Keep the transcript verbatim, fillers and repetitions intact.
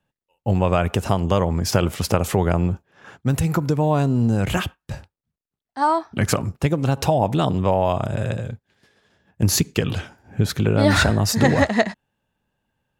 om vad verket handlar om istället för att ställa frågan, men tänk om det var en rapp? Ja. Liksom. Tänk om den här tavlan var eh, en cykel. Hur skulle den ja. kännas då?